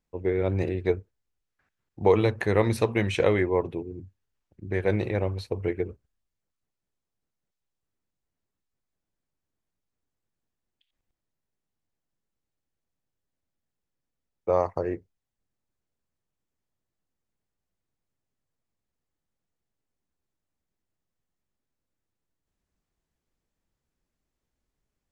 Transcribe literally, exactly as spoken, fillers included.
طب بيغني ايه كده؟ بقول لك رامي صبري مش قوي برضو. بيغني ايه رامي صبري كده؟ ده حقيقي.